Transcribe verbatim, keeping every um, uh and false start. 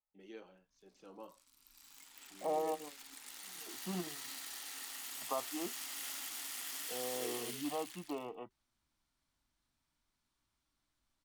Meilleur, hein, sincèrement. Euh, sur le papier, euh, United est, est